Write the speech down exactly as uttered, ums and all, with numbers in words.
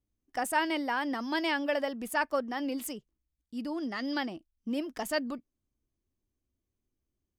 ಕಸನೆಲ್ಲ ನಮ್ಮನೆ ಅಂಗಳದಲ್ ಬಿಸಾಕೋದ್ನ ನಿಲ್ಸಿ. ಇದು ನನ್ ಮನೆ, ನಿಮ್ ಕಸದ್ ಬುಟ್